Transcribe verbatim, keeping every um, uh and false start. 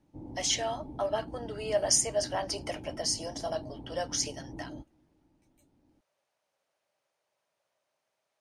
Això el va conduir a les seves grans interpretacions de la cultura occidental.